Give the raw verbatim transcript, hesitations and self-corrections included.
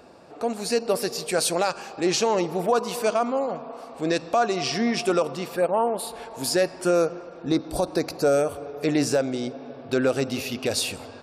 Quand vous êtes dans cette situation-là, les gens, ils vous voient différemment. Vous n'êtes pas les juges de leurs différences, vous êtes les protecteurs et les amis de leur édification.